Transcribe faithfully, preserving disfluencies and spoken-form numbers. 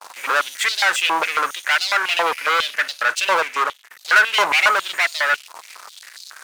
விருச்சிக என்பவர்களுக்கு கணவன் மனைவி ஏற்பட்ட பிரச்சனைகள் தீரும். குழந்தை மரம் எதிர்பார்த்தவர்கள்